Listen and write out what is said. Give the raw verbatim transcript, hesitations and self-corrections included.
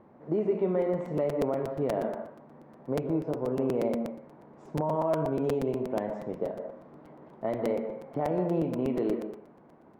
These equipments like the one here make use of only a small mini link transmitter and a tiny needle